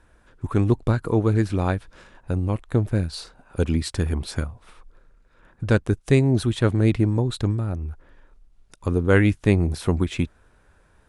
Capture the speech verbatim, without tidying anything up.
who can look back over his life and not confess, at least to himself, that the things which have made him most a man are the very things from which he